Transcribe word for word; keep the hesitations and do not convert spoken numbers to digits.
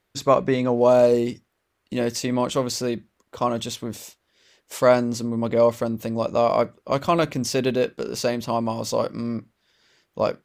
about being away, you know, too much. Obviously, kind of just with friends and with my girlfriend, thing like that. I I kind of considered it, but at the same time, I was like, mm, like